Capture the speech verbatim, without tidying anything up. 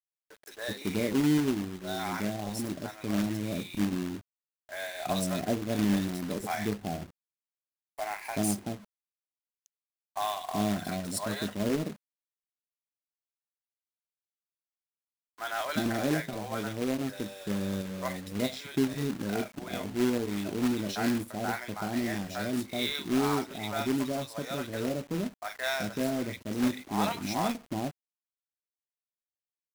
ابتدائي، ده عامل أصلا إن أنا دلوقتي أصغر من بقية الدفعة، فأنا حاسس اه اه اه دخلت صغير. ما أنا هقولك على حاجة، هو أنا كنت رحت كده لقيت أبويا وأمي لقوني مش عارف أتعامل مع العيال مش عارف إيه، قعدوني بقى فترة صغيرة كده، بعد كده دخلوني ابتدائي. معاك معاك